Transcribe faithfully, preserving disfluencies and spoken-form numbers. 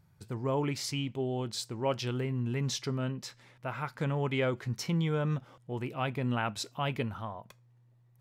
the Roley Seaboards, the Roger Linn Linstrument, the Haken Audio Continuum, or the Eigenlabs Eigenharp.